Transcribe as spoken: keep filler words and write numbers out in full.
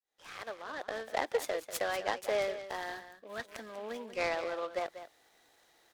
had a lot of episodes, so I got to uh, let them linger a little bit.